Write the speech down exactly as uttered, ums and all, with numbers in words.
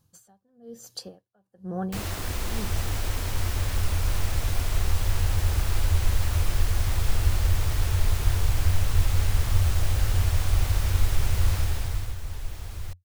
the southernmost tip of the morning east.